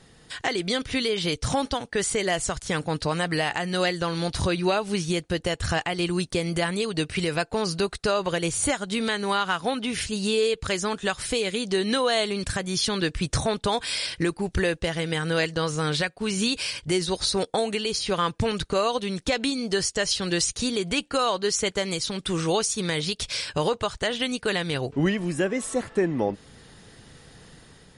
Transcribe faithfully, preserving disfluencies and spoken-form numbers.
Allez, bien plus léger. trente ans que c'est la sortie incontournable à Noël dans le Montreuillois. Vous y êtes peut-être allé le week-end dernier ou depuis les vacances d'octobre. Les Serres du Manoir à Rang-du-Fliers présentent leur féerie de Noël, une tradition depuis trente ans. Le couple père et mère Noël dans un jacuzzi, des oursons anglais sur un pont de corde, une cabine de station de ski. Les décors de cette année sont toujours aussi magiques. Reportage de Nicolas Méraud. Oui, vous avez certainement